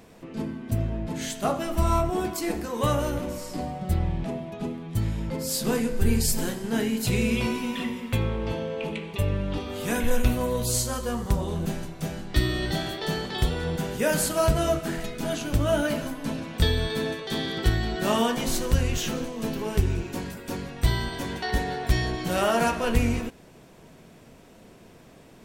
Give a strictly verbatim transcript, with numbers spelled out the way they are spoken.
Чтобы в омуте глаз свою пристань найти, я вернулся домой. Я звонок нажимаю, но не слышу твоих торопливых